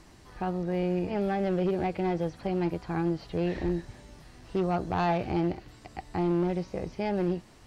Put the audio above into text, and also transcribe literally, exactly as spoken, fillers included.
probably in London, but he didn't recognize I was playing my guitar on the street, and he walked by and I noticed it was him, and he